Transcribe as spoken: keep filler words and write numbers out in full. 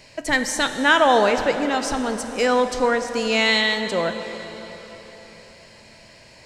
Sometimes, some, not always, but you know, if someone's ill towards the end, or